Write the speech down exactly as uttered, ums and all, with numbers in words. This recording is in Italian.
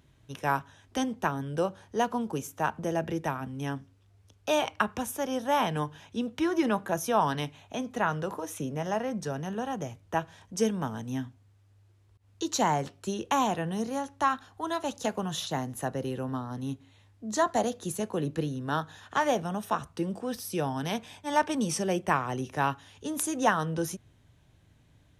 tentando la conquista della Britannia e a passare il Reno in più di un'occasione, entrando così nella regione allora detta Germania. I Celti erano in realtà una vecchia conoscenza per i Romani. Già parecchi secoli prima avevano fatto incursione nella penisola italica, insediandosi